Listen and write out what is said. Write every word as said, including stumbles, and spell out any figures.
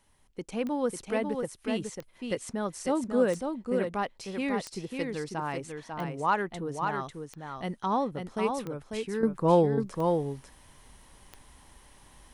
The table was the spread table with was a spread feast, with a feast that smelled so, that smelled good, so good that it brought tears, it brought to the fiddler's, to the eyes, fiddler's eyes and water, to, and his water to his mouth, and all the and plates all were of pure gold. gold.